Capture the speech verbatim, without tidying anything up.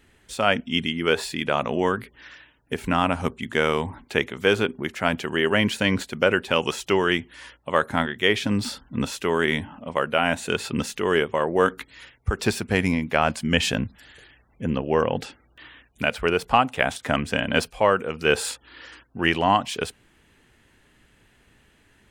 site, e d u s c dot org. If not, I hope you go take a visit. We've tried to rearrange things to better tell the story of our congregations and the story of our diocese and the story of our work participating in God's mission in the world. And that's where this podcast comes in as part of this relaunch, as